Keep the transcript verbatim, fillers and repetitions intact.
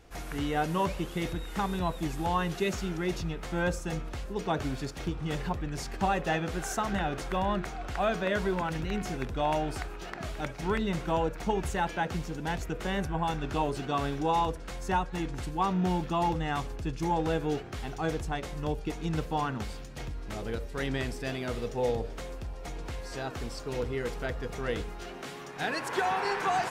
The uh, Northcote keeper coming off his line. Jesse reaching it first, and it looked like he was just kicking it up in the sky, David, but somehow it's gone over everyone and into the goals. A brilliant goal. It's pulled South back into the match. The fans behind the goals are going wild. South needs one more goal now to draw level and overtake Northcote in the finals. Well, they've got three men standing over the ball. South can score here. It's back to three. And it's gone in by